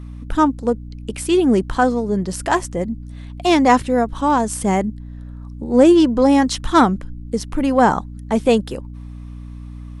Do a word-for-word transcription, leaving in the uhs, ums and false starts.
Pump looked exceedingly puzzled and disgusted, and after a pause said, "Lady Blanche Pump is pretty well, I thank you."